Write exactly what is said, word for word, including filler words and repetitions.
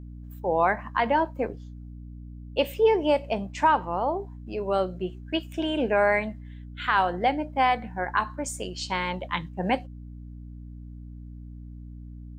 for adultery. If you get in trouble, you will be quickly learn how limited her appreciation and commitment.